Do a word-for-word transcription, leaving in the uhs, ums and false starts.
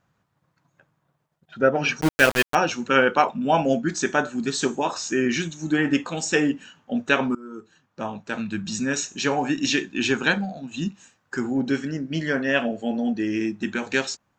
Tout d'abord, je vous permets pas, je vous permets pas. Moi, mon but, c'est pas de vous décevoir, c'est juste de vous donner des conseils en termes, euh, ben, en termes de business. J'ai envie, j'ai j'ai vraiment envie que vous deveniez millionnaire en vendant des, des burgers.